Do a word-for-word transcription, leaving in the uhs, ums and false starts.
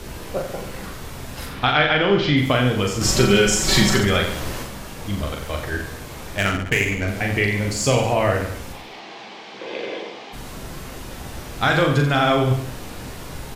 I, I know when she finally listens to this, she's gonna be like, you motherfucker. And I'm baiting them. I'm baiting them so hard. I don't deny.